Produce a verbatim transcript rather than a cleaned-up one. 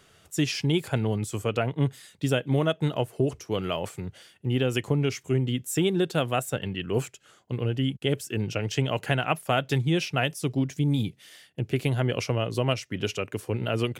sich Schneekanonen zu verdanken, die seit Monaten auf Hochtouren laufen. In jeder Sekunde sprühen die zehn Liter Wasser in die Luft und ohne die gäbe es in Chongqing auch keine Abfahrt, denn hier schneit so gut wie nie. In Peking haben ja auch schon mal Sommerspiele stattgefunden, also ein